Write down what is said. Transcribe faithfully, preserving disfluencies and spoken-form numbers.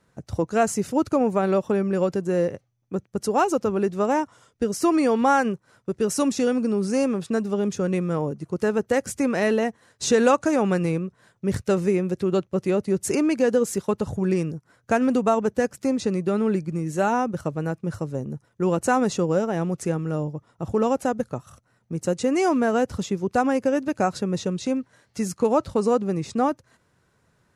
חוקרי הספרות כמובן לא יכולים לראות את זה בצורה הזאת, אבל לדבריה, פרסום יומן ופרסום שירים גנוזים הם שני דברים שונים מאוד. היא כותבת טקסטים אלה שלא כיומנים, מכתבים ותעודות פרטיות יוצאים מגדר שיחות החולין. כאן מדובר בטקסטים שנידונו לגניזה בכוונת מכוון. לו רצה המשורר היה מוציאם לאור, אך הוא לא רצה בכך. מצד שני אומרת חשיבותם העיקרית בכך שמשמשים תזכורות חוזרות ונשנות